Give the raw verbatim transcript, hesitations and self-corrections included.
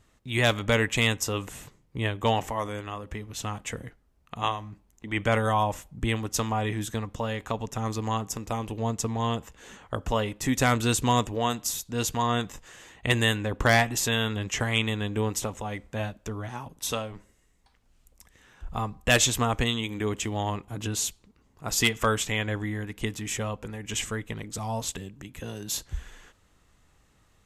you have a better chance of, you know, going farther than other people. It's not true. Um, you'd be better off being with somebody who's going to play a couple times a month, sometimes once a month, or play two times this month, once this month, and then they're practicing and training and doing stuff like that throughout. So um, that's just my opinion. You can do what you want. I just I see it firsthand every year. The kids who show up and they're just freaking exhausted because